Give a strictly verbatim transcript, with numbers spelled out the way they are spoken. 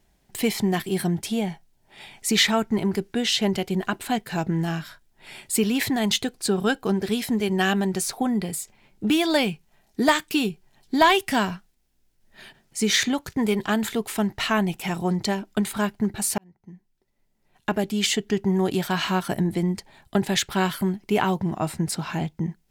pfiffen nach ihrem Tier. Sie schauten im Gebüsch hinter den Abfallkörben nach. Sie liefen ein Stück zurück und riefen den Namen des Hundes. »Billy! Lucky! Laika!« Sie schluckten den Anflug von Panik herunter und fragten Passanten. Aber die schüttelten nur ihre Haare im Wind und versprachen, die Augen offen zu halten.